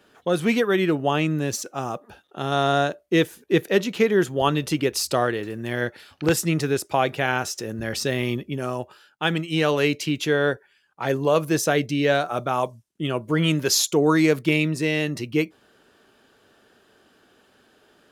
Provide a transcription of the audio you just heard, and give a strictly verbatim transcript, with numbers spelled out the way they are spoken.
Well, as we get ready to wind this up, uh, if if educators wanted to get started and they're listening to this podcast and they're saying, you know, I'm an E L A teacher, I love this idea about, you know, bringing the story of games in to get